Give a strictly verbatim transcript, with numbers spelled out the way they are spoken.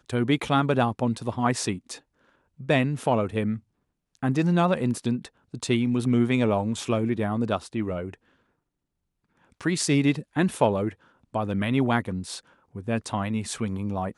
Toby clambered up onto the high seat. Ben followed him, and in another instant the team was moving along slowly down the dusty road, preceded and followed by the many wagons with their tiny swinging lights.